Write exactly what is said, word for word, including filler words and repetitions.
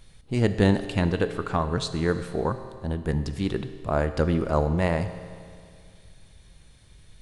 He had been a candidate for Congress the year before and had been defeated by W L May.